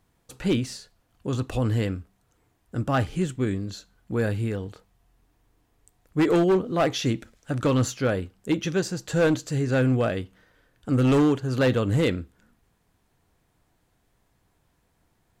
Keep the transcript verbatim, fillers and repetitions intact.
peace was upon him, and by his wounds we are healed. We all, like sheep, have gone astray. Each of us has turned to his own way, and the Lord has laid on him